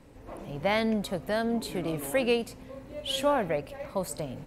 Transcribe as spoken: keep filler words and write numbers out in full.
He then took them to the frigate Shoreditch Holstein.